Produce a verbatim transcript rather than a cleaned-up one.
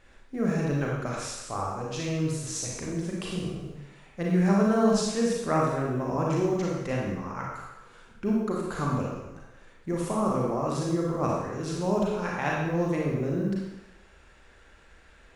You had an august father, James the Second, the king, and you have an illustrious brother-in-law, George of Denmark, Duke of Cumberland. Your father was, and your brother is, Lord High Admiral of England,